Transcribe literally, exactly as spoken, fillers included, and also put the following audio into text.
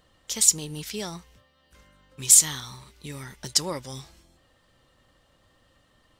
Kiss made me feel. Misao, you're adorable.